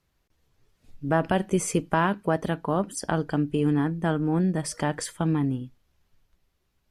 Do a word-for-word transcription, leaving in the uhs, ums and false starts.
Va participar quatre cops al Campionat del món d'escacs femení.